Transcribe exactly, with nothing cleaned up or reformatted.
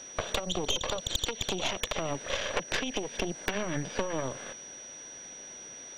extended across fifty hectares of previously barren soil.